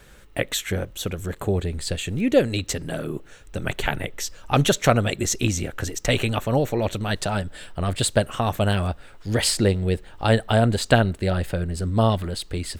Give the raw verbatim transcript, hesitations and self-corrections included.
extra sort of recording session. You don't need to know the mechanics. I'm just trying to make this easier because it's taking up an awful lot of my time, and I've just spent half an hour wrestling with I, I understand the iPhone is a marvelous piece of